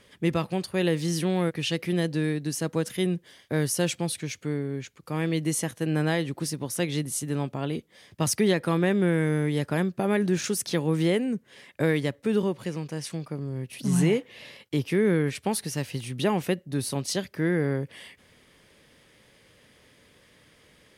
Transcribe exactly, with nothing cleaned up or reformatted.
Mais par contre, ouais, la vision euh, que chacune a de, de sa poitrine, euh, ça, je pense que je peux, je peux quand même aider certaines nanas. Et du coup, c'est pour ça que j'ai décidé d'en parler. Parce qu'il y a quand même, euh, il y a quand même pas mal de choses qui reviennent. Euh, il y a peu de représentation, comme tu disais. Ouais. Et que euh, je pense que ça fait du bien, en fait, de sentir que... Euh,